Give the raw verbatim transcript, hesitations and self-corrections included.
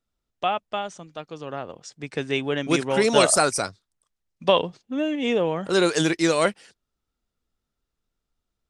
papas on tacos dorados because they wouldn't With be rolled cream or up. salsa? Both. Either or. A little, a little either or.